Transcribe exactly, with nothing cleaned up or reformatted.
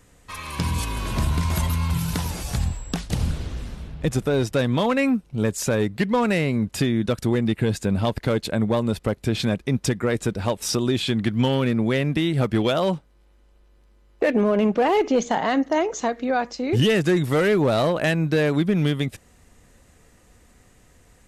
It's a Thursday morning. Let's say good morning to Doctor Wendy Kirsten, health coach and wellness practitioner at Integrated Health Solution. Good morning, Wendy. Hope you're well. Good morning, Brad. Yes, I am. Thanks. Hope you are too. Yeah, doing very well. And uh, we've been moving th-